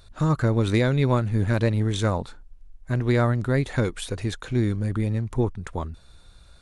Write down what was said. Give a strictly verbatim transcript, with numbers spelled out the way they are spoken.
Harker was the only one who had any result, and we are in great hopes that his clue may be an important one.